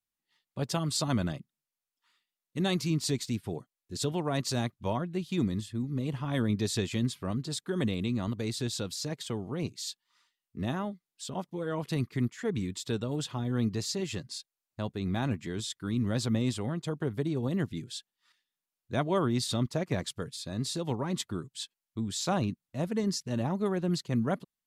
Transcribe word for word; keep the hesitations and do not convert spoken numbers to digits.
by Tom Simonite. In nineteen sixty-four, the Civil Rights Act barred the humans who made hiring decisions from discriminating on the basis of sex or race. Now, software often contributes to those hiring decisions, helping managers screen resumes or interpret video interviews. That worries some tech experts and civil rights groups, who cite evidence that algorithms can replicate